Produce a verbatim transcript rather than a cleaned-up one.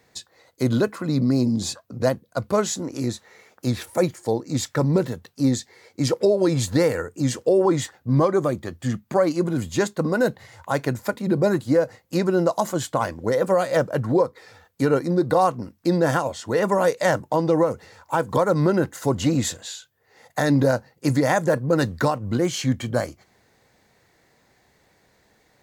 It literally means that a person is is faithful, is committed, is is always there, is always motivated to pray, even if it's just a minute. I can fit in a minute here, even in the office time, wherever I am, at work, you know, in the garden, in the house, wherever I am, on the road. I've got a minute for Jesus. And uh, if you have that minute, God bless you today.